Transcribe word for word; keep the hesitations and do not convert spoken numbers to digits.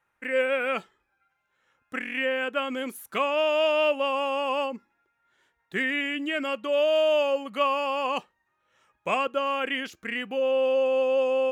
Пре... преданным скалам ты ненадолго подаришь прибой.